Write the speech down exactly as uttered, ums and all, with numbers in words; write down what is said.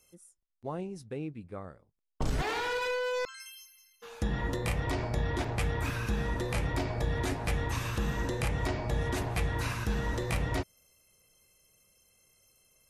Why is Baby Garo?